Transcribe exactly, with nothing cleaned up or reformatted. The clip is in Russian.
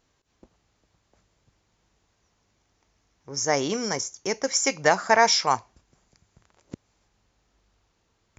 взаимность это всегда хорошо